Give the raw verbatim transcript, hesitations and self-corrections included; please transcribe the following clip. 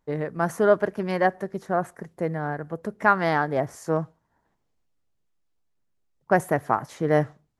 Eh, ma solo perché mi hai detto che c'ho la scritta in erbo. Tocca a me adesso. Questa è facile.